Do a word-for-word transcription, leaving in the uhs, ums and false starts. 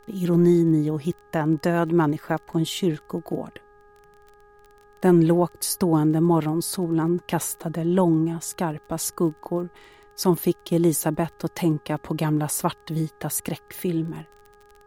ironin i att hitta en död människa på en kyrkogård. Den lågt stående morgonsolen kastade långa skarpa skuggor som fick Elisabeth att tänka på gamla svartvita skräckfilmer.